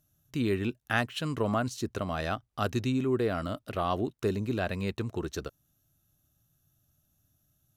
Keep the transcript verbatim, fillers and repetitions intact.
രണ്ടായിരത്തിയേഴിൽ action romance ചിത്രമായ അതിഥിയിലൂടെയാണ് റാവു തെലുങ്കിൽ അരങ്ങേറ്റം കുറിച്ചത്.